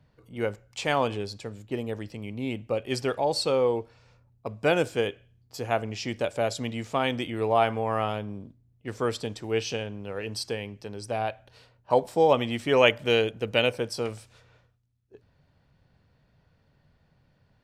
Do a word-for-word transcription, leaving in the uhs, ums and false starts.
you have challenges in terms of getting everything you need, but is there also a benefit to having to shoot that fast? I mean, do you find that you rely more on your first intuition or instinct, and is that helpful? I mean, do you feel like the, the benefits of